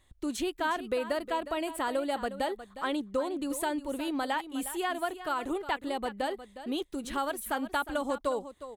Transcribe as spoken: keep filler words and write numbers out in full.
तुझी कार बेदरकारपणे चालवल्याबद्दल आणि दोन दिवसांपूर्वी मला ई सी आर वर काढून टाकल्याबद्दल मी तुझ्यावर संतापलो होतो.